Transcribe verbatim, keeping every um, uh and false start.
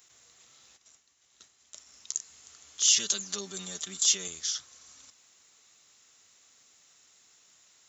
че так долго не отвечаешь